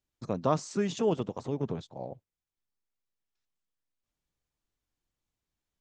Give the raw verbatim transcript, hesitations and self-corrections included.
ですかね、脱水症状とかそういうことですか？